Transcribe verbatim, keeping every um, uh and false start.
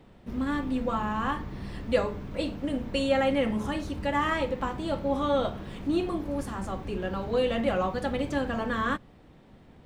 มากดีวะเดี๋ยวอีกหนึ่งปีอะไรเนี่ยมึงค่อยคิดก็ได้ไปปาร์ตี้กับกูเหอะนี่มึงกูสาสอบติดแล้วนะเว้ยแล้วเดี๋ยวเราก็จะไม่ได้เจอกันแล้วนะ